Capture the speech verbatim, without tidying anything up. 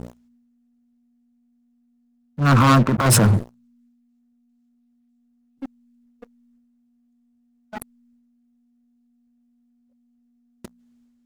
Ajá, ¿qué pasa?